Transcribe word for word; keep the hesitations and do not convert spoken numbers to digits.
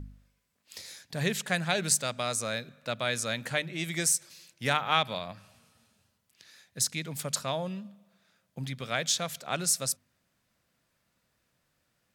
Da hilft kein halbes dabei sein, kein ewiges Ja, aber. Es geht um Vertrauen, um die Bereitschaft, alles, was